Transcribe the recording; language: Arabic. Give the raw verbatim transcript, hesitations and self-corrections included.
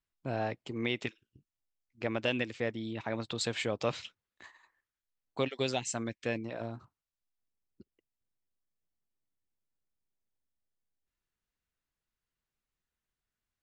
فكمية الجمدان اللي فيها دي حاجة ما تتوصفش يعتبر. كل جزء أحسن من التاني اه.